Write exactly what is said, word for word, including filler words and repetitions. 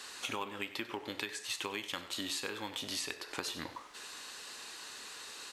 qu'il aurait mérité pour le contexte historique un petit seize ou un petit dix-sept, facilement.